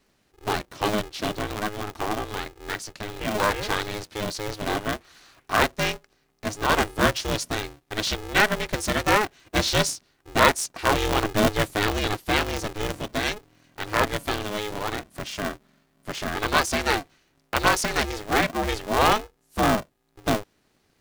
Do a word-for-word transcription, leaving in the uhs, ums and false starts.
like, colored children, whatever you want to call them, like Mexican, yeah, or yeah. Chinese, P O Cs, whatever, I think is not a virtuous thing. And it should never be considered that. It's just, that's how you want to build your family, and a family is a beautiful thing, and have your family the way you want it, for sure. For sure. And I'm not saying that, I'm not saying that he's right or he's wrong for the